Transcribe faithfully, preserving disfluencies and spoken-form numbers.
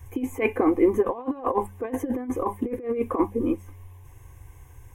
sixty-second in the order of precedence of livery companies.